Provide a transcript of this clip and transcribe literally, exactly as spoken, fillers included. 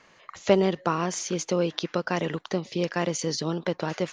Fenerbahce este o echipă care luptă în fiecare sezon pe toate